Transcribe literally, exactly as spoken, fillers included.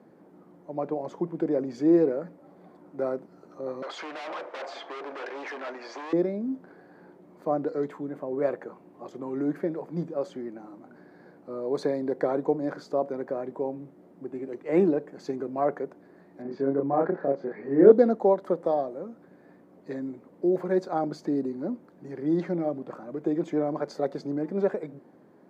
Omdat we ons goed moeten realiseren dat uh, Suriname gaat participeren in de regionalisering van de uitvoering van werken. Als we het nou leuk vinden of niet als Suriname. Uh, we zijn de CARICOM ingestapt en de CARICOM betekent uiteindelijk een single market. En die single market gaat zich heel binnenkort vertalen in overheidsaanbestedingen die regionaal moeten gaan. Dat betekent Suriname gaat straks niet meer kunnen zeggen, ik